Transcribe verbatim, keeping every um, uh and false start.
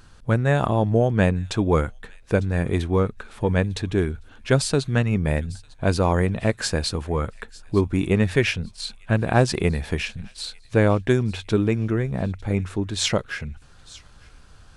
When there are more men to work than there is work for men to do, just as many men as are in excess of work will be inefficients, and as inefficients they are doomed to lingering and painful destruction.